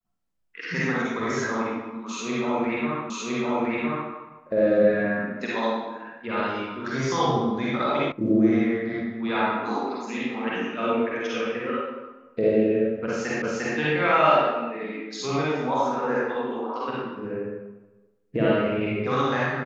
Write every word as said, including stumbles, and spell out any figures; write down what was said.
الخدمة دي كويسة أوي، مشهورين أوي بيها، مشهورين أوي بيها، آآ بتبقى يعني رخيصة ونضيفة أوي، وبيبقوا يعني بياخدوا تصريح معين في الأول وحاجات شبه كده. آآ بس بس الفكرة إن السوق في مصر بدأت برضه أعتقد يعني الجودة بتاعتها